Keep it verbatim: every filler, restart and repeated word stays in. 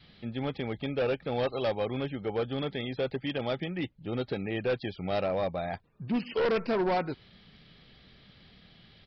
in ji mataimakin daraktan watsa labaru na shugaba Jonathan Isa Tafi da Mafindi. Jonathan ne ya dace su marawa baya. Duk tsoratarwa da